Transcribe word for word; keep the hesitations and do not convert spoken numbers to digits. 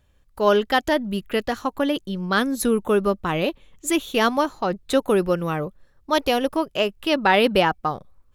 কলকাতাত বিক্ৰেতাসকলে ইমান জোৰ কৰিব পাৰে যে সেয়া মই সহ্য কৰিব নোৱাৰোঁ। মই তেওঁলোকক একেবাৰেই বেয়া পাওঁ।